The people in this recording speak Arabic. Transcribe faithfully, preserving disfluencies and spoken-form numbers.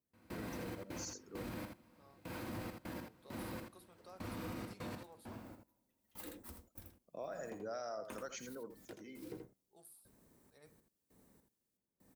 بس الكنترول. اه انت اصلا القسم بتاعك خريج يعتبر صح؟ اه يعني ده ما اتخرجش منه غير دفعتين. اوف يعني